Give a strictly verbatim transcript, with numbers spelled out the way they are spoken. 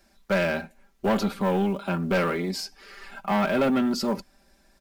bear, waterfowl and berries are elements of